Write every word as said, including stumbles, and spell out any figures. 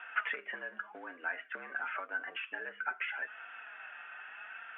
Die auftretenden hohen Leistungen erfordern ein schnelles Abschalten.